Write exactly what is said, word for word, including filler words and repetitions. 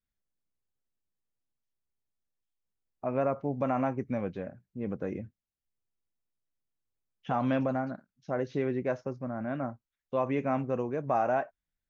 अगर आपको बनाना कितने बजे है ये बताइए। शाम में बनाना, साढ़े छह बजे के आसपास बनाना है ना। तो आप ये काम करोगे, बारह